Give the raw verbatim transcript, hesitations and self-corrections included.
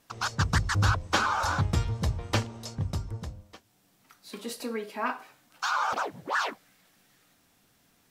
So just to recap,